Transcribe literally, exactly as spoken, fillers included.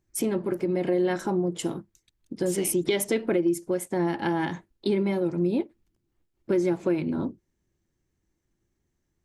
sino porque me relaja mucho. Entonces, sí. si ya estoy predispuesta a irme a dormir, pues ya fue, ¿no?